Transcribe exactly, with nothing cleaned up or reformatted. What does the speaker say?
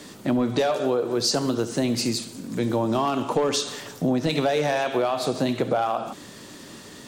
And we've dealt with, with some of the things he's been going on. Of course, when we think of Ahab, we also think about